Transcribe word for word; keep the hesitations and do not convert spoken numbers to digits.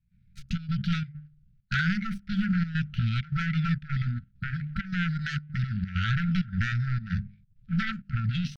പരിപാടികൾ പോലും ഉൾക്കൊള്ളാവുന്ന ഒരു വാറണ്ടി ഉണ്ടാകുമെന്ന് ഞാൻ പ്രതീക്ഷിച്ചു.